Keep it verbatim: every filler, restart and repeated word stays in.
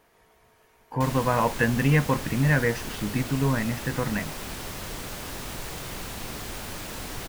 Córdoba obtendría por primera vez su título en este torneo.